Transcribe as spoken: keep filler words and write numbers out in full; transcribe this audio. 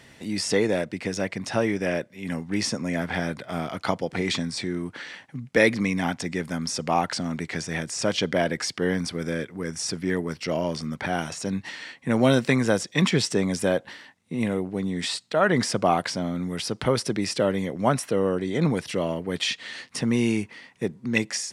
You say that because I can tell you that, you know, recently I've had uh, a couple patients who begged me not to give them Suboxone because they had such a bad experience with it, with severe withdrawals in the past. And, you know, one of the things that's interesting is that, you know, when you're starting Suboxone, we're supposed to be starting it once they're already in withdrawal, which to me, it makes